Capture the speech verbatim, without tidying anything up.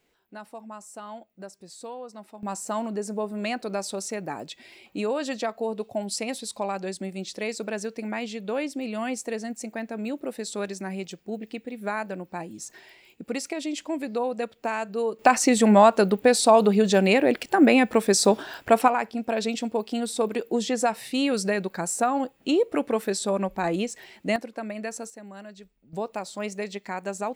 na formação das pessoas, na formação, no desenvolvimento da sociedade. E hoje, de acordo com o Censo Escolar dois mil e vinte e três, o Brasil tem mais de dois milhões trezentos e cinquenta mil professores na rede pública e privada no país. E por isso que a gente convidou o deputado Tarcísio Mota, do PSOL do Rio de Janeiro, ele que também é professor, para falar aqui para a gente um pouquinho sobre os desafios da educação e para o professor no país, dentro também dessa semana de votações dedicadas ao